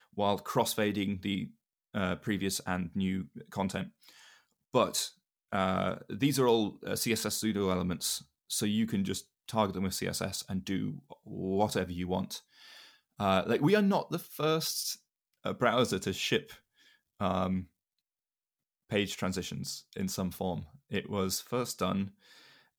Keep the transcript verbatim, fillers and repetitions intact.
while crossfading the uh, previous and new content. But uh, these are all uh, C S S pseudo elements, so you can just target them with C S S and do whatever you want. Uh, like we are not the first uh, browser to ship um, page transitions in some form. It was first done